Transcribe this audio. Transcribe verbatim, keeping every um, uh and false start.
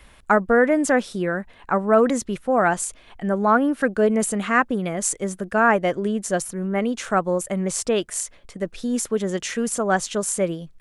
Our burdens are here, our road is before us, and the longing for goodness and happiness is the guide that leads us through many troubles and mistakes to the peace which is a true celestial city.